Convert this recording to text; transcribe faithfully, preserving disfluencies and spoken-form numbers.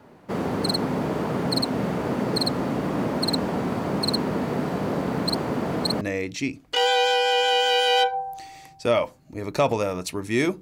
G. So we have a couple there. Let's review.